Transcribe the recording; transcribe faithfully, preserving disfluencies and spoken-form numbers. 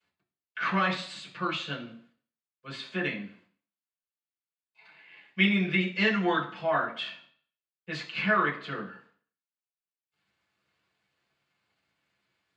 Christ's person was fitting. Meaning the inward part, his character,